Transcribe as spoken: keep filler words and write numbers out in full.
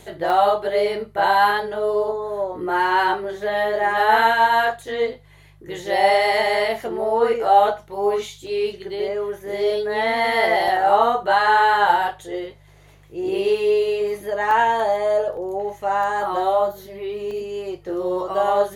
W dobrym Panu mamże raczy, grzech mój odpuści, gdy łzy me obaczy. Izrael ufa do drzwi, tu do